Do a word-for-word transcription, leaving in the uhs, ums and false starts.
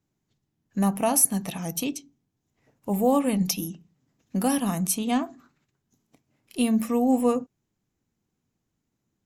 напрасно тратить, warranty – гарантия, improve